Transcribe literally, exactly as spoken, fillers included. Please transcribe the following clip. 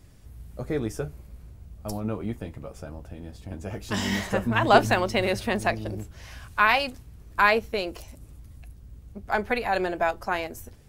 Okay, Lisa, I want to know what you think about simultaneous transactions and this stuff. I love simultaneous transactions. I, I think I'm pretty adamant about clients